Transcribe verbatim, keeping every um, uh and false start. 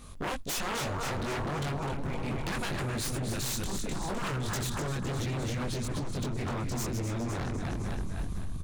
What child of the ordinary evidence that the stupid horrors described in James Joyce's portrait of the artist as a young man?